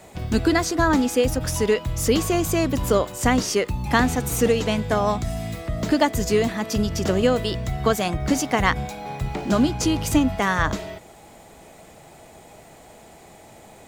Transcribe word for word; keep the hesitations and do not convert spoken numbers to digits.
向無川に生息する水生生物を採取・観察するイベントをくがつじゅうはちにち土曜日ごぜんくじから能美地域センター